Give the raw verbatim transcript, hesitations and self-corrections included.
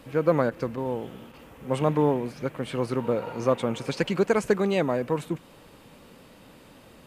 Wiadomo jak to było, można było jakąś rozróbę zacząć czy coś takiego, teraz tego nie ma, po prostu